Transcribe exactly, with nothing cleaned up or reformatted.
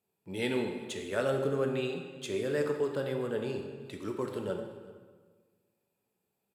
నేను చెయ్యాలనుకున్నవన్నీ చెయ్యలేకపోతానేమోనని దిగులు పడుతున్నాను.